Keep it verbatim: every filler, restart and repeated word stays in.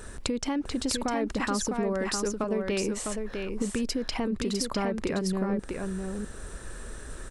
To attempt to describe the House of Lords of other days would be to attempt to describe the unknown.